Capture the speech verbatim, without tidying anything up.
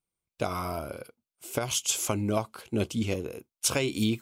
der først får nok, når de her tre